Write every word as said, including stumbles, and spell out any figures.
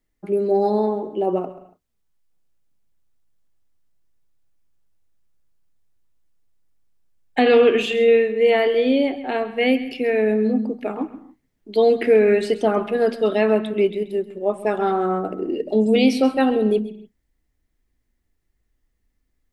Simplement là-bas. Alors, je vais aller avec euh, mon copain. Donc, euh, c'était un peu notre rêve à tous les deux de pouvoir faire un... On voulait soit faire le Népal